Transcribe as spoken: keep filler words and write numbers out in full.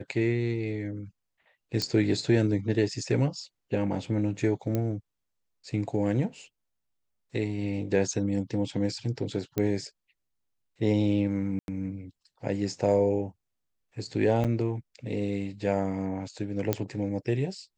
que estoy estudiando ingeniería de sistemas, ya más o menos llevo como cinco años, eh, ya este es mi último semestre, entonces pues em, ahí he estado estudiando, eh, ya estoy viendo las últimas materias